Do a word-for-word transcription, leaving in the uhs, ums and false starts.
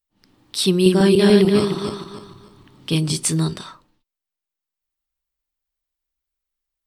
君がいないのが現実なんだ。